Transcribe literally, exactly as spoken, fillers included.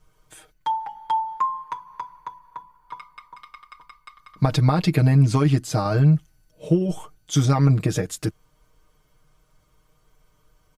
Mathematiker nennen solche Zahlen hoch zusammengesetzte